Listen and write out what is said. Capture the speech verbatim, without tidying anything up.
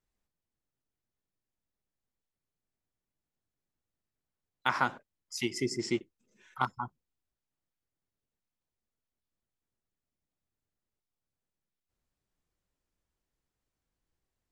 Ajá, sí, sí, sí, sí. Ajá.